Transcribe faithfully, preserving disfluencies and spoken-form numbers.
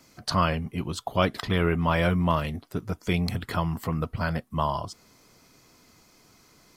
At the time, it was quite clear in my own mind that the thing had come from the planet Mars.